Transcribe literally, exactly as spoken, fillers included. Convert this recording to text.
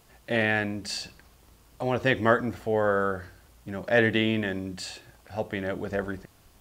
And I want to thank Martin for, you know, editing and helping out with everything.